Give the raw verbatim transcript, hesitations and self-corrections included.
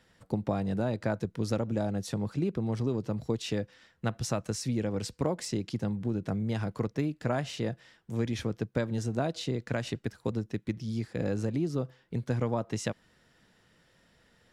компанія, да, яка, типу, заробляє на цьому хліб і, можливо, там хоче написати свій реверс-проксі, який там буде там мега крутий, краще вирішувати певні задачі, краще підходити під їх залізо, інтегруватися.